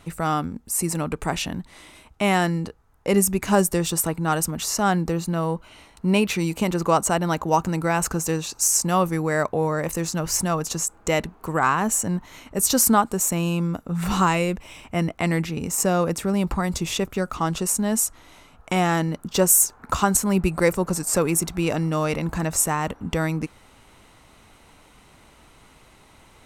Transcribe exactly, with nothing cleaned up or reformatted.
from seasonal depression. And it is because there's just like not as much sun. There's no nature. You can't just go outside and like walk in the grass because there's snow everywhere, or if there's no snow, it's just dead grass, and it's just not the same vibe and energy. So it's really important to shift your consciousness and just constantly be grateful, because it's so easy to be annoyed and kind of sad during the